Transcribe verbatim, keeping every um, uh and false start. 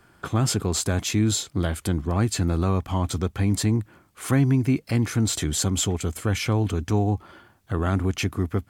Classical statues, left and right in the lower part of the painting, framing the entrance to some sort of threshold or door, around which a group of